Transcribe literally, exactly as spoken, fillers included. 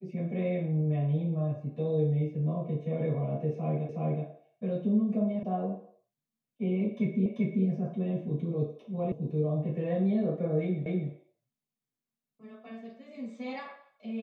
siempre me animas y todo y me dices, no, qué chévere, ojalá te salga, salga. Pero tú nunca me has dado qué, qué, pi- qué piensas tú en el futuro, cuál es el futuro, aunque te dé miedo, pero dime, dime. Bueno, para serte sincera,